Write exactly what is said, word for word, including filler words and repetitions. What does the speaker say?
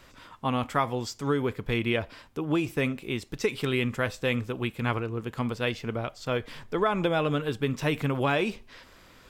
on our travels through Wikipedia that we think is particularly interesting that we can have a little bit of a conversation about. So the random element has been taken away.